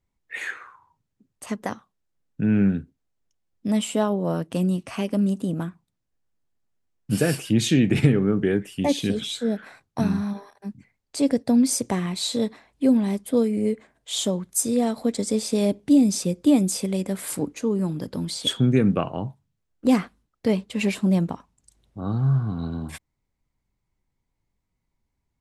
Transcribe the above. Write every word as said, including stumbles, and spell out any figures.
猜不到。嗯，那需要我给你开个谜底吗？你再提示一点，有没有别的提再示？提示，嗯，啊、这个东西吧是用来做于手机啊或者这些便携电器类的辅助用的东西充电宝呀。对，就是充电宝。啊，